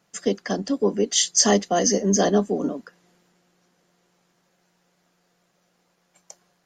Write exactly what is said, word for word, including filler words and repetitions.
Alfred Kantorowicz zeitweise in seiner Wohnung.